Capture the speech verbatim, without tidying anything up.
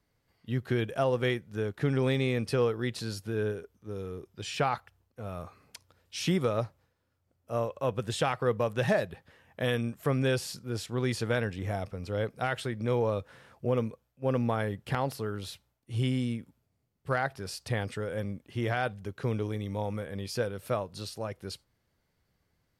You could elevate the Kundalini until it reaches the the the chak, uh, Shiva uh, up at the chakra above the head, and from this this release of energy happens. Right? I actually know uh, one of one of my counselors. He practiced Tantra, and he had the Kundalini moment, and he said it felt just like this